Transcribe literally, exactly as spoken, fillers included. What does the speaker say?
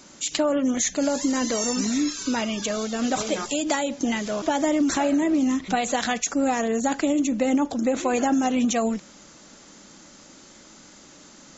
اشکال مشکلات ندارم. من اینجا بودم دختر اید عیب ندارم. پدرم خیلی نبینه پیسه خرج کو عرضه که اینجا بینو بفایدم من اینجا بود.